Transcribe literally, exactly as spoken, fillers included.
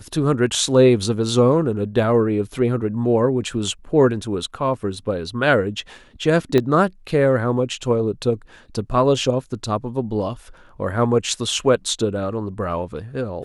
two hundred slaves of his own and a dowry of three hundred more, which was poured into his coffers by his marriage, Jeff did not care how much toil it took to polish off the top of a bluff or how much the sweat stood out on the brow of a hill.